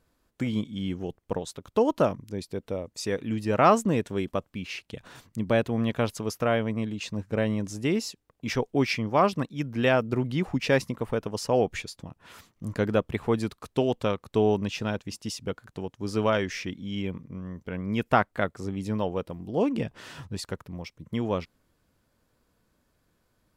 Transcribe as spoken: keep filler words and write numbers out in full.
ты и вот просто кто-то, то есть это все люди разные, твои подписчики, и поэтому, мне кажется, выстраивание личных границ здесь еще очень важно и для других участников этого сообщества. Когда приходит кто-то, кто начинает вести себя как-то вот вызывающе и прям не так, как заведено в этом блоге, то есть как-то, может быть, неуважно.